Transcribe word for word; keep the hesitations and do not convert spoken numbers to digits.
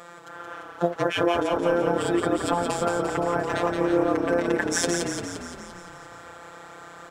More pressurized on there, no secret, time, sound, light from you, up there you can see.